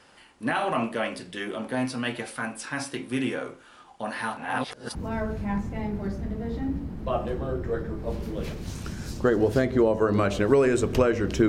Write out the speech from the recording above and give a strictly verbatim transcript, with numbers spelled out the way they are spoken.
Now what I'm going to do, I'm going to make a fantastic video on how now. Laura Rakaska, Enforcement Division. Bob Dimmer, Director of Public Relations. Great, well thank you all very much, and it really is a pleasure to